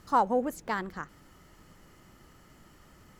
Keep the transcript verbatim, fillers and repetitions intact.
ขอพบผู้จัดการค่ะ